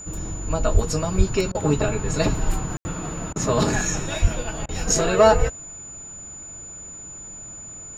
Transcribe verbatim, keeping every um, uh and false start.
またおつまみ系も置いてあるんですね。そうそれは